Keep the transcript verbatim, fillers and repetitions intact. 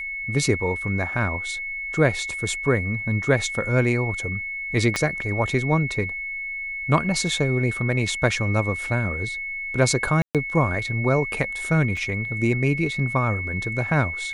visible from the house, dressed for spring and dressed for early autumn, is exactly what is wanted, not necessarily from any special love of flowers, but as a kind of bright and well-kept furnishing of the immediate environment of the house.